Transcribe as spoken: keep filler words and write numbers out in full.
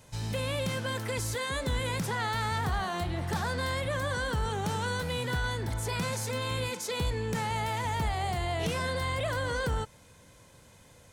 Bir bakışın yeter, kanarım inan, ateşler içinde.